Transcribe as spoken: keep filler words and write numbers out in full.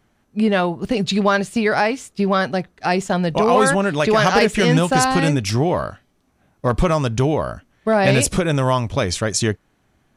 you know, think, do you want to see your ice? Do you want like ice on the door? Well, I always wondered, like, how about if your inside? milk is put in the drawer or put on the door, right? And it's put in the wrong place, right? So you're